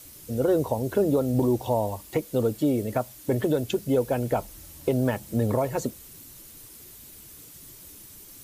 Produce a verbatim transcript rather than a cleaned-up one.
เป็นเรื่องของเครื่องยนต์ Blue Core Technology นะครับเป็นเครื่องยนต์ชุดเดียวกันกับ เอ็น แม็กซ์ หนึ่งร้อยห้าสิบ